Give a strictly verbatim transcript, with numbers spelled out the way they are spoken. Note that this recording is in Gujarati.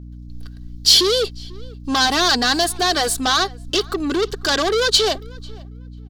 છી, મારા અનાનસના રસમાં એક મૃત કરોળિયો છે.